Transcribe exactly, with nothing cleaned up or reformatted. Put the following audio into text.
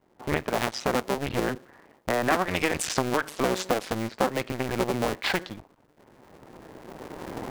that I have set up over here. And now we're going to get into some workflow stuff and start making things a little bit more tricky.